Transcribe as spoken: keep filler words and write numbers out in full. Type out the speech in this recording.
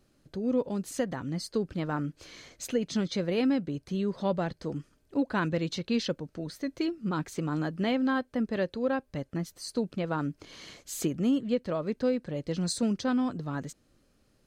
temperaturu od sedamnaest stupnjeva. Slično će vrijeme biti i u Hobartu. U Kamberi će kiša popustiti, maksimalna dnevna temperatura petnaest stupnjeva. Sidney vjetrovito i pretežno sunčano dvadeset